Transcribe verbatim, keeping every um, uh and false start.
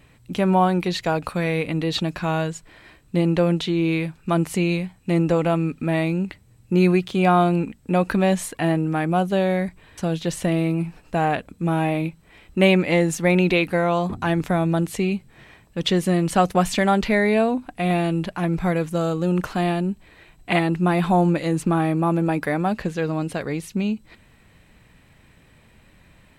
Gemon Gishgakwe Indigenous Nindonji Munsi Nindodam Mang Ni Wikiang Nokomis and my mother. So I was just saying that my name is Rainy Day Girl. I'm from Munsi, which is in southwestern Ontario, and I'm part of the Loon clan. And my home is my mom and my grandma because they're the ones that raised me.